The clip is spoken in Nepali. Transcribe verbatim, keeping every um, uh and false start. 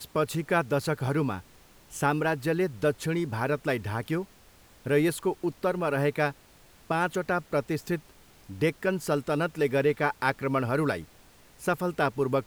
पछिका दशकहरूमा, साम्राज्यले दक्षिणी भारतलाई ढाक्यो र यसको उत्तरमा रहेका पाँचवटा प्रतिष्ठित डेक्कन सल्तनतले गरेका आक्रमणहरूलाई सफलतापूर्वक